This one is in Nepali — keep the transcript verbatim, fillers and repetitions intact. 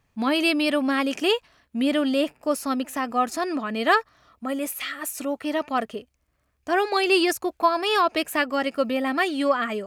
मैले मेरो मालिकले मेरो लेखको समीक्षा गर्छन् भनेर मैले सास रोकेर पर्खेँ, तर मैले यसको कमै अपेक्षा गरेको बेलामा यो आयो।